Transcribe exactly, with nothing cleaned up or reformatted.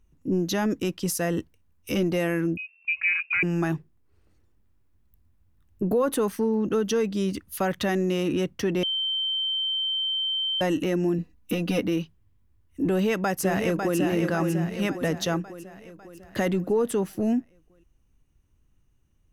njamɗe kisal e nder man. Gooto fuu ɗo jogi fartanne yettude galɗe mum e geɗe do heɓata e golle ngam heɓda jam. Kadi gooto fuu